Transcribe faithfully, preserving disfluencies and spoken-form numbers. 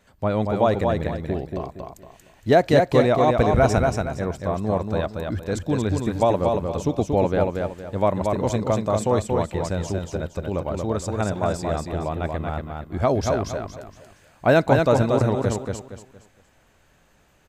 vai onko vaikeneminen kultaa? Jääkiekkoilija Aapeli Räsänen edustaa nuorta ja yhteiskunnallisesti valveutunutta sukupolvia ja varmasti osin kantaa soihtuakin sen suhteen, että tulevaisuudessa hänenlaisiaan tullaan näkemään yhä useammin. Ajankohtaisen urheilukeskuksen